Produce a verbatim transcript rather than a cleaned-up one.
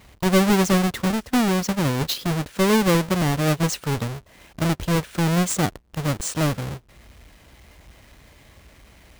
Although he was only twenty-three years of age, he had fully weighed the matter of his freedom, and appeared firmly set against slavery.